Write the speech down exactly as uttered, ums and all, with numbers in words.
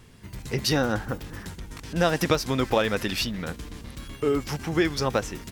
Eh bien, n'arrêtez pas ce mono pour aller mater le film. Euh, vous pouvez vous en passer.